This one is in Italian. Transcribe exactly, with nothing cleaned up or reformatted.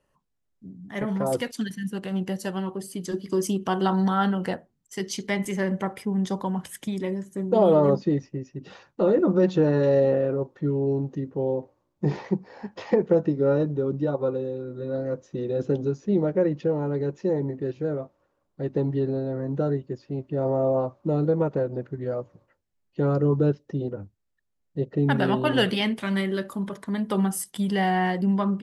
Ero uno Peccato. schiaccio nel senso che mi piacevano questi giochi così, palla a mano, che se ci pensi sembra più un gioco maschile che No, no, no, femminile. sì, sì, sì. No, io invece ero più un tipo che praticamente odiava le, le ragazzine, nel senso sì, magari c'era una ragazzina che mi piaceva ai tempi delle elementari che si chiamava, no, alle materne più che altro, si chiamava Robertina e Vabbè, ma quello quindi rientra nel comportamento maschile di un bambino.